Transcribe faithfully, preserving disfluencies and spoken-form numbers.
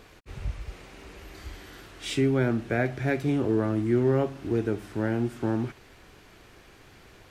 She went backpacking around Europe with a friend from